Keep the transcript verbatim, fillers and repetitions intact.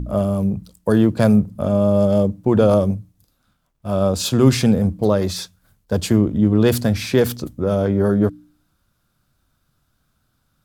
um, or you can uh, put a, a solution in place that you, you lift and shift uh, your, your